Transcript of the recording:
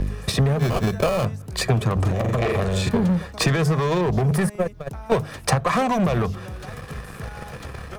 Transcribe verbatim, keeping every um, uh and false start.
열심히 하고 있으니까 지금처럼 방방방 봐주시고 집에서도 몸짓을 하지 마시고 자꾸 한국말로